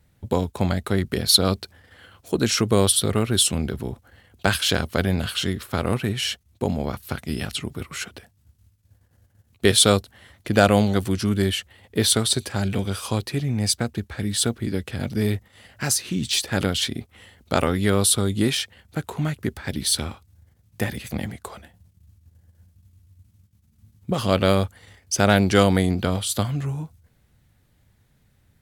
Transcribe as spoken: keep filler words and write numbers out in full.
با کمک‌های بهزاد خودش رو به آستارا رسونده و بخش اول نقشه فرارش با موفقیت روبرو شده. بهزاد که در عمق وجودش احساس تعلق خاطری نسبت به پریسا پیدا کرده، از هیچ تلاشی برای آسایش و کمک به پریسا دریغ نمی‌کنه. و حالا سرانجام این داستان رو